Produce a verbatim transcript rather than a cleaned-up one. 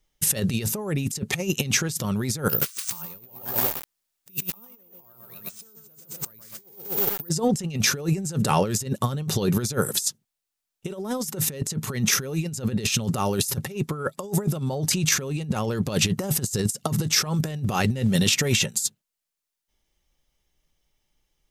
Fed the authority to pay interest on reserve, resulting in trillions of dollars in unemployed reserves. It allows the Fed to print trillions of additional dollars to paper over the multi-trillion dollar budget deficits of the Trump and Biden administrations.